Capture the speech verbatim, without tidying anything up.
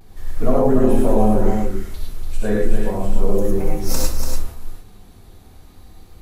But all bridges fall under state responsibility.